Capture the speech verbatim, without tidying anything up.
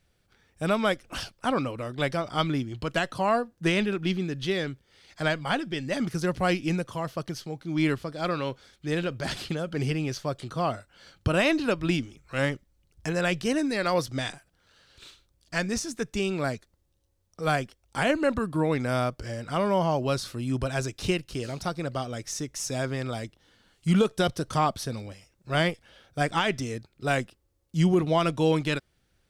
And I'm like, I don't know, dog. Like, I'm leaving. But that car, they ended up leaving the gym. And I might have been them because they were probably in the car fucking smoking weed or fuck, I don't know. They ended up backing up and hitting his fucking car. But I ended up leaving, right? And then I get in there and I was mad. And this is the thing, like, like, I remember growing up, and I don't know how it was for you, but as a kid, kid, I'm talking about like six, seven, like, you looked up to cops in a way, right? Like I did. Like, you would want to go and get a